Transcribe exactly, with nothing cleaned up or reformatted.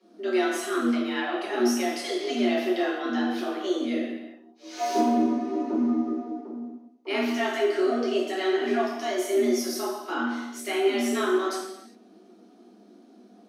Erdogans handlingar och önskar tydligare fördömanden från E U. Efter att en kund hittade en råtta i sin misosoppa stänger snabbmat